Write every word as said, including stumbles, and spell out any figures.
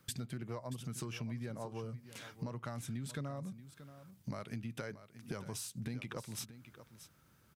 is natuurlijk wel anders met social media en alle Marokkaanse nieuwskanalen. Maar in die tijd ja, was denk ik Atlas